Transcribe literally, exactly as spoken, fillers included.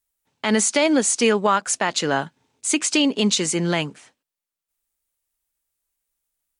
and a stainless steel wok spatula, sixteen inches in length.